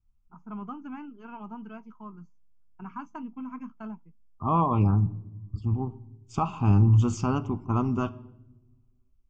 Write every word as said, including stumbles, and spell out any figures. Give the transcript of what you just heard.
اصل رمضان زمان غير رمضان دلوقتي خالص. انا حاسه ان كل حاجه اختلفت. اه يعني مظبوط صح، يعني المسلسلات والكلام ده